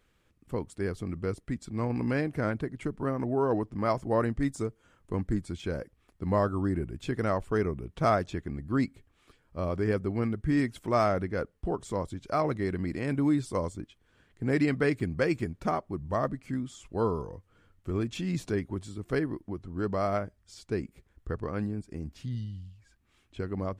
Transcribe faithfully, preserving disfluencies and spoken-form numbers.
Folks, they have some of the best pizza known to mankind. Take a trip around the world with the mouth-watering pizza from Pizza Shack. The margarita, the chicken Alfredo, the Thai chicken, the Greek. Uh, they have the When the Pigs Fly. They got pork sausage, alligator meat, andouille sausage, Canadian bacon, bacon topped with barbecue swirl, Philly cheesesteak, which is a favorite with ribeye steak, pepper, onions, and cheese. Check them out.